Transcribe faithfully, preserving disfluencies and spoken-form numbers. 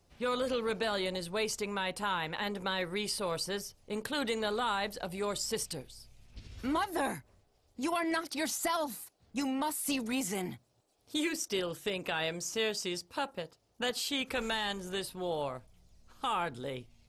Your little rebellion is wasting my time and my resources, including the lives of your sisters. Mother! You are not yourself! You must see reason. You still think I am Cersei's puppet, that she commands this war? Hardly.